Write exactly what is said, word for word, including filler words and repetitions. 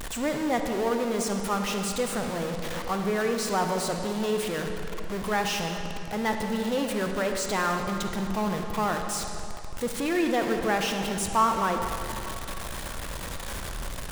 It's written that the organism functions differently on various levels of behavior, regression, and that the behavior breaks down into component parts. The theory that regression can spotlight